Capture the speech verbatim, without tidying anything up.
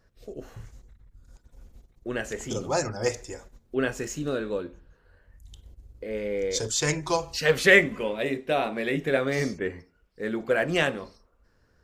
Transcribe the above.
Uf. Un asesino. Drogba era una bestia. Un asesino del gol. Eh, Shevchenko. Shevchenko, ahí está, me leíste la mente. El ucraniano.